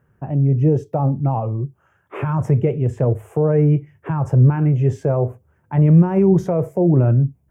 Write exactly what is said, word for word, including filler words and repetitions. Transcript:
and you just don't know how to get yourself free, how to manage yourself. And you may also have fallen